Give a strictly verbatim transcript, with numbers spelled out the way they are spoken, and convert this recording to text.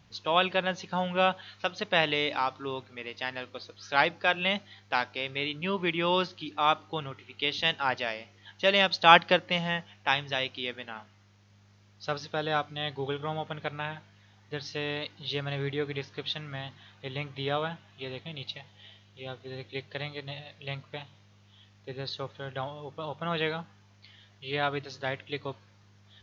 Install करना सिखाऊंगा। सबसे पहले आप लोग मेरे चैनल को सब्सक्राइब कर लें ताकि मेरी न्यू वीडियोस की आपको नोटिफिकेशन आ जाए। चलें अब स्टार्ट करते हैं टाइम ज़ाय किए बिना। सबसे पहले आपने गूगल क्रोम ओपन करना है। इधर से ये मैंने वीडियो की डिस्क्रिप्शन में ये लिंक दिया हुआ है, ये देखें नीचे, ये आप इधर क्लिक करेंगे लिंक पे तो इधर सॉफ्टवेयर डाउन ओपन हो जाएगा। ये आप इधर से राइट क्लिक